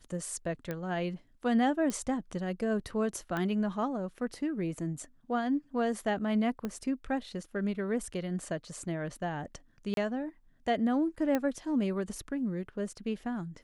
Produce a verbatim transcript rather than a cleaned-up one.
the spectre lied. For never a step did I go towards finding the hollow for two reasons. One was that my neck was too precious for me to risk it in such a snare as that. The other, that no one could ever tell me where the spring root was to be found.